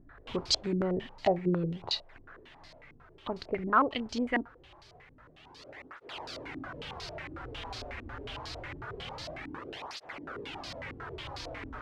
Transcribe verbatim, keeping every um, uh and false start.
Routine erwähnt. Und genau in dieser